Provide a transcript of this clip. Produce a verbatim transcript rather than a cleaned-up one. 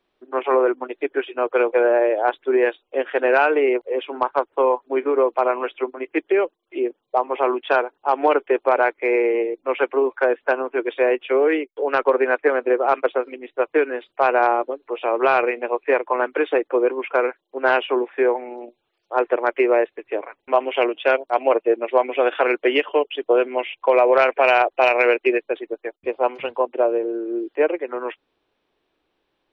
no solo del municipio, sino creo que de Asturias en general, y es un mazazo muy duro para nuestro municipio y vamos a luchar a muerte para que no se produzca este anuncio que se ha hecho hoy, una coordinación entre ambas administraciones para, bueno, pues hablar y negociar con la empresa y poder buscar una solución alternativa a este cierre. Vamos a luchar a muerte, nos vamos a dejar el pellejo si podemos colaborar para, para revertir esta situación. Estamos en contra del cierre, que no nos